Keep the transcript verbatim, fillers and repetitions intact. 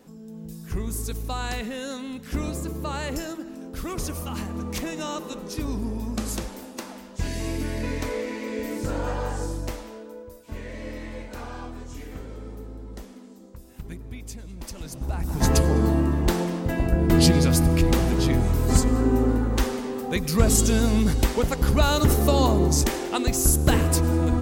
Crucify him, crucify him, crucify the King of the Jews. Jesus, King of the Jews. They beat him till his back was torn. Jesus, the King of the Jews. They dressed him with a crown of thorns, and they spat